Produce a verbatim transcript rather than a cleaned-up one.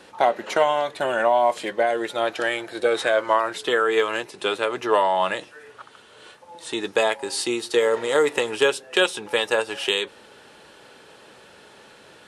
Pop your trunk, turn it off so your battery's not drained, because it does have modern stereo in it. It does have a draw on it. See the back of the seats there. I mean, everything's just, just in fantastic shape.